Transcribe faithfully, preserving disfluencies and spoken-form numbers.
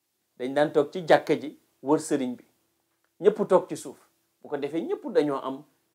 dañ daan toog ci jàkka ji wër sëriñ bi ñëpp toog ci suuf bu ko defee ñëpp dañoo am